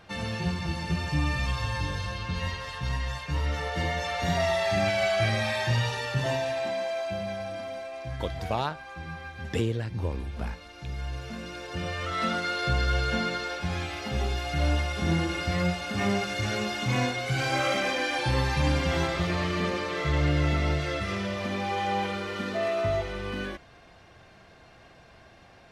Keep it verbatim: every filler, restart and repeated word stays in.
Kod dva bela goluba.